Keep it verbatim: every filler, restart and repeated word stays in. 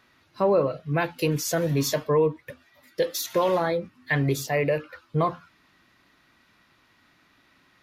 However, McKinson disapproved of the storyline and decided not